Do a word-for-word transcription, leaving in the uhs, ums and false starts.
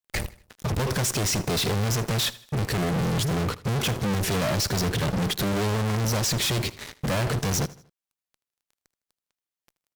A podcast készítés élvezetes, de körülményes dolog. Nem csak mindenféle eszközökre, meg túlélőre van hozzá szükség, de elkötelezett